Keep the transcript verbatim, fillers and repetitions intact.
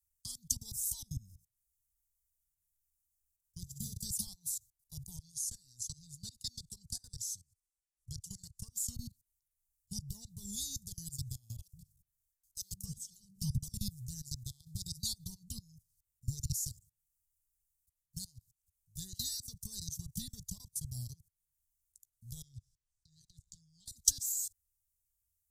unto a fool, which built his house upon the sand. So he's making the comparison between the person who don't believe there is a God and the person who don't believe there is a God but is not going to do what he said. Now, there is a place where Peter talks about the, it's the righteous